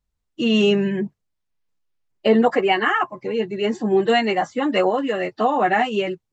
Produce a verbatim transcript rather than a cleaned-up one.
Y él no quería nada porque él vivía en su mundo de negación, de odio, de todo, ¿verdad? Y él